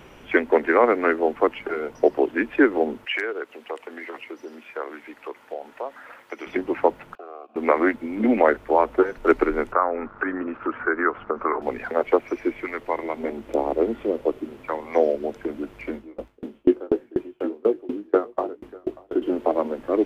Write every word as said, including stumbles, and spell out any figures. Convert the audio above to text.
Și în continuare noi vom face opoziție, vom cere prin toate mijloacele demisia lui Victor Ponta, pentru simplu fapt că dumnealui nu mai poate reprezenta un prim-ministru serios pentru România. În această sesiune parlamentară nu se mai poate iniția o nouă moțiune de cenzură. Fiecare sesiune, opoziția are sesiune parlamentară